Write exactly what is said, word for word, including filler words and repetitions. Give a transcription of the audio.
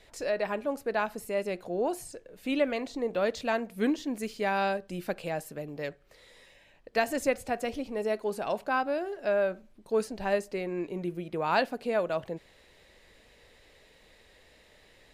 Der Handlungsbedarf ist sehr, sehr groß. Viele Menschen in Deutschland wünschen sich ja die Verkehrswende. Das ist jetzt tatsächlich eine sehr große Aufgabe, äh, größtenteils den Individualverkehr oder auch den